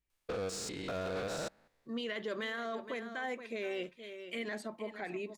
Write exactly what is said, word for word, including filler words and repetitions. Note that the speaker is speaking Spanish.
Mira, yo me he dado cuenta de que en las apocalipsis